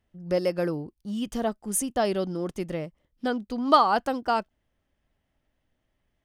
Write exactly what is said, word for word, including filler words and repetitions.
ಬೆಲೆಗಳು ಈ ಥರ ಕುಸೀತಾ ಇರೋದ್ ನೋಡ್ತಿದ್ರೆ ನಂಗ್ ತುಂಬಾ ಆತಂಕ ಆಗ್